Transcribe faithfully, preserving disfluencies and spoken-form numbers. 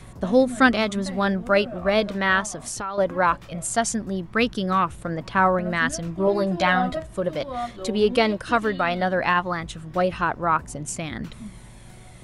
The whole front edge was one bright red mass of solid rock, incessantly breaking off from the towering mass and rolling down to the foot of it, to be again covered by another avalanche of white-hot rocks and sand.